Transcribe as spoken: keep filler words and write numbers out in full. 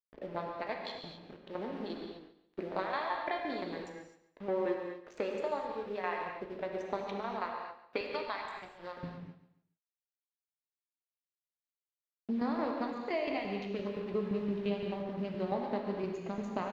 voltar aqui, eu tô no Rio, fui lá pra Minas, por seis horas de viagem, fui pra Visconde Mauá, seis ou mais, né? Não, eu cansei, né? A gente pegou tudo dormir um dia em Volta Redonda pra poder descansar.